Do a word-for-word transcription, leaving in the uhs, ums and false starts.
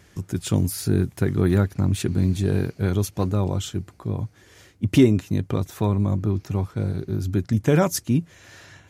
dotyczący tego, jak nam się będzie rozpadała szybko i pięknie Platforma, był trochę zbyt literacki.